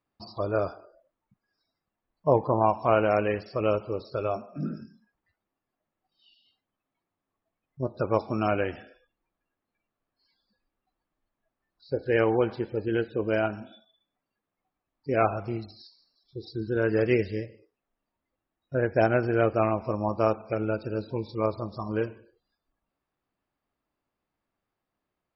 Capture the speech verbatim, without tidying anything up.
الصلاة أو كما قال عليه الصلاة والسلام متفق عليه. صفحه اول چې فضیلت و بیان کیا حدیث جو سلسلہ جاری ہے حضرت انس رضی اللہ تعالیٰ عنہ فرماتا کہ اللہ کے رسول صلی اللہ علیہ وسلم څنګه